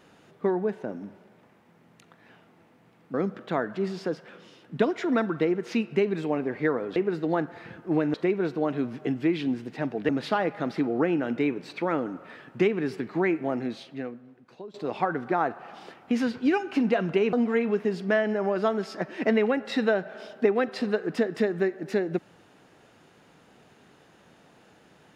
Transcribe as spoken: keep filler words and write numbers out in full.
who are with them. Maroon petard. Jesus says, don't you remember David? See, David is one of their heroes. David is the one, when David is the one who envisions the temple. The Messiah comes, he will reign on David's throne. David is the great one who's, you know, close to the heart of God. He says, you don't condemn David, hungry with his men, and was on this, and they went to the, they went to the, to, to the, to the